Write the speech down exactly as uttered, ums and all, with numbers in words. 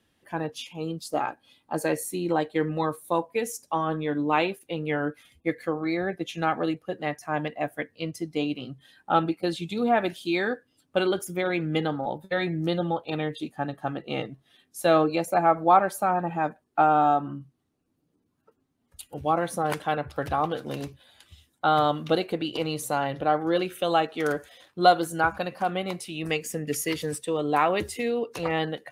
kind of change that, as I see like you're more focused on your life and your your career, that you're not really putting that time and effort into dating, um, because you do have it here, but it looks very minimal, very minimal energy kind of coming in. So yes, I have water sign. I have um, a water sign kind of predominantly, um, but it could be any sign. But I really feel like your love is not going to come in until you make some decisions to allow it to, and